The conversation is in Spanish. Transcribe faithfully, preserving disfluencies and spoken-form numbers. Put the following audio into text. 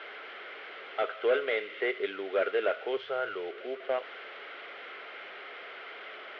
Actualmente el lugar de la cosa lo ocupa